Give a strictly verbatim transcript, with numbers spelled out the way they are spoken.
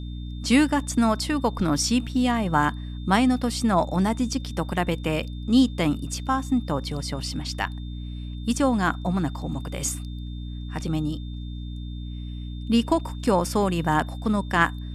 じゅうがつの中国の シーピーアイ は前の年の同じ時期と比べて にてんいちパーセント 上昇しました。以上が主な項目です。はじめに、李克強総理はここのか、